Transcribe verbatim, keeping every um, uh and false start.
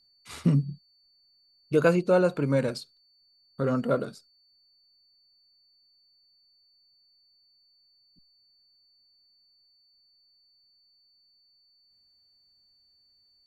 Yo casi todas las primeras fueron raras.